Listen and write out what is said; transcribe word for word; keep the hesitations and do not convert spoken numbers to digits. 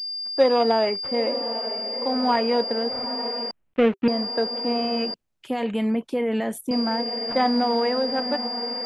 pero a la vez chévere. Como hay otros que siento que, que alguien me quiere lastimar, ya no veo esa persona